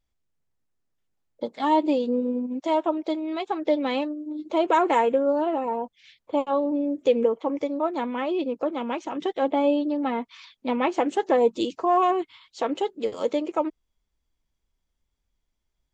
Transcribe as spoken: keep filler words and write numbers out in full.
Thực ra thì theo thông tin mấy thông tin mà em thấy báo đài đưa á là theo tìm được thông tin có nhà máy thì có nhà máy sản xuất ở đây, nhưng mà nhà máy sản xuất là chỉ có sản xuất dựa trên cái công